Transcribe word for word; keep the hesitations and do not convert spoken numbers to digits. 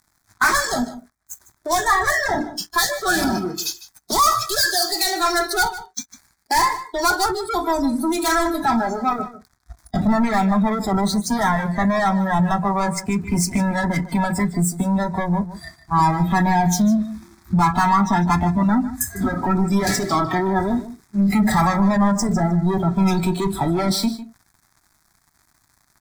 আনন্দ তোমার আনন্দ খালি করলাম ও কি হচ্ছে ওকে কেন কামড়াচ্ছ হ্যাঁ তোমার কথা তুমি কেন ওকে কামড়াবে বলো এখন আমি রান্নাঘরে চলে এসেছি আর এখানে আমি রান্না করবো আজকে ফিশ ফিঙ্গার ভেটকি মাছের ফিশ ফিঙ্গার করবো আর এখানে আছে বাটা মাছ আর কাটা পোনা ব্রোকলি দিয়ে আছে তরকারি হবে খাবার বানানো আছে যাই গিয়ে রকম মিল্কিকে খাইয়ে আসি